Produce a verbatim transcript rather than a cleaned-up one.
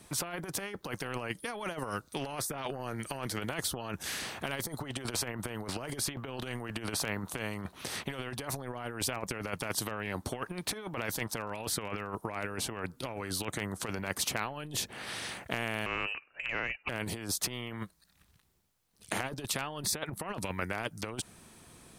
inside the tape. Like they're like, yeah, whatever, lost that one, on to the next one. And I think we do the same thing with legacy building. We do the same thing. You know, there are definitely riders out there that that's very important to, but I think there are also other riders who are always looking for the next challenge. And and his team had the challenge set in front of him, and that those